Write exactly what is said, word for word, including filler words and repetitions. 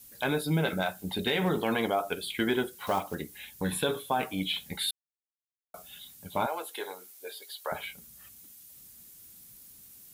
And this is Minute Math, and today we're learning about the distributive property. We simplify each expression. If I was given this expression,